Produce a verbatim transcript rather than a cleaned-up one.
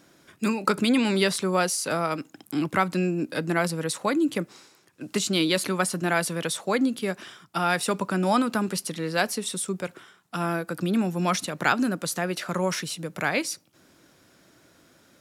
Ну, как минимум, если у вас, правда, одноразовые расходники, точнее, если у вас одноразовые расходники, все по канону, там по стерилизации все супер, как минимум вы можете оправданно поставить хороший себе прайс,